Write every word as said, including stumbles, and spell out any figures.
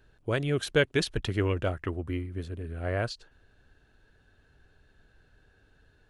When do you expect this particular doctor will be visited? I asked.